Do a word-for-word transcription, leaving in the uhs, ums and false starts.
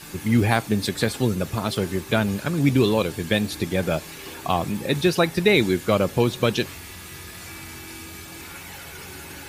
if you have been successful in the past, or if you've done, I mean, we do a lot of events together. Um, and just like today, we've got a post-budget